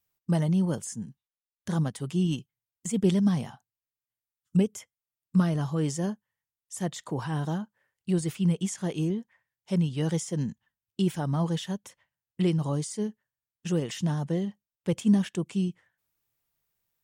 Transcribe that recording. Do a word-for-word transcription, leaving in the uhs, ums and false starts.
Melanie Wilson. Dramaturgie Sibylle Meyer. Mit Maila Häuser, Satchko Hara, Josephine Israel, Henny Jörissen, Eva Maurischat, Lynn Reusse, Joel Schnabel, Bettina Stucki,